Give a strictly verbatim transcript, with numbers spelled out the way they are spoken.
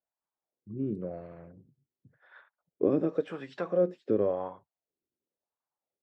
いいなぁ。うわ、なんかちょっと行きたくなってきたな。